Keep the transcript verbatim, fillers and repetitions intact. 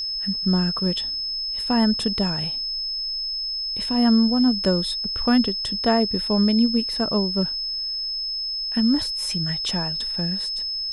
And Margaret, if I am to die, if I am one of those appointed to die before many weeks are over, I must see my child first.